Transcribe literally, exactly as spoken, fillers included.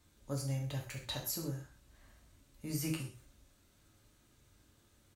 was named after Tetsuo Uzuki.